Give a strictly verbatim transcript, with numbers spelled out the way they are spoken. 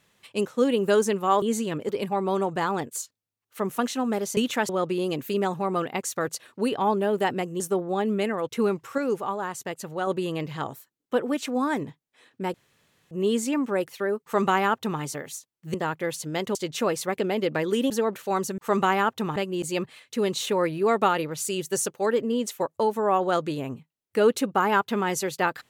including those involved in hormonal balance. From functional medicine, we trust well-being and female hormone experts, we all know that magnesium is the one mineral to improve all aspects of well-being and health. But which one? Magnesium Breakthrough from Bioptimizers. The doctors to mental choice recommended by leading absorbed forms from Bioptimize Magnesium to ensure your body receives the support it needs for overall well-being. Go to bioptimizers dot com.